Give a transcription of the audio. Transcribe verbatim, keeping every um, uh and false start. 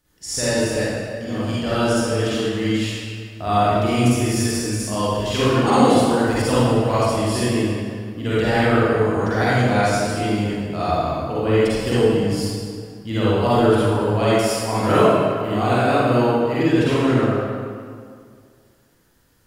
says that, you know, he does eventually reach uh, and gains the assistance of the children, almost where they stumble across the obsidian, you know, dagger or, or dragon glass as being uh, a way to kill these, you know, others or whites on their own. You know, I, I don't know, maybe the children are